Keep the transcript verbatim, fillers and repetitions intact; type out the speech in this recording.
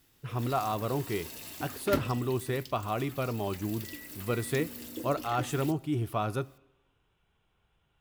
حملہ آوروں کے اکثر حملوں سے پہاڑی پر موجود ورثے اور آشرموں کی حفاظت